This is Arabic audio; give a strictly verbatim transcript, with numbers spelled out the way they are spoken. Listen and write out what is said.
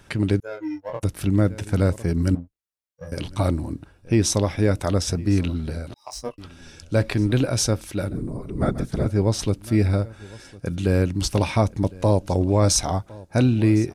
الإداري وردت في المادة ثلاثة من القانون، هي صلاحيات على سبيل الحصر، لكن للأسف لأنه المادة ثلاثة وصلت فيها المصطلحات مطاطة وواسعة، هل